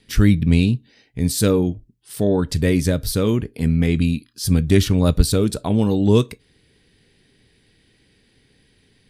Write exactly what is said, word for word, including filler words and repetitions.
intrigued me. And so for today's episode and maybe some additional episodes, I want to look